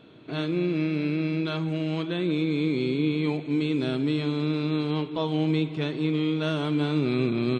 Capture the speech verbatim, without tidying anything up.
أنه لن يؤمن من قومك إلا من